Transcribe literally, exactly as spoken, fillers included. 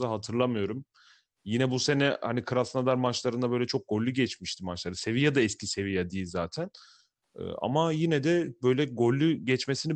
hatırlamıyorum. Yine bu sene hani Krasnodar maçlarında böyle çok gollü geçmişti maçları. Sevilla da eski Sevilla değil zaten. Ama yine de böyle gollü geçmesini